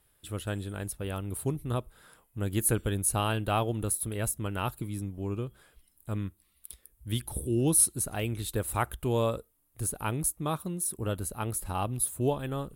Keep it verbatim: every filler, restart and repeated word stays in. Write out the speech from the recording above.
ich wahrscheinlich in ein, zwei Jahren gefunden habe. Und da geht es halt bei den Zahlen darum, dass zum ersten Mal nachgewiesen wurde, ähm, wie groß ist eigentlich der Faktor des Angstmachens oder des Angsthabens vor einer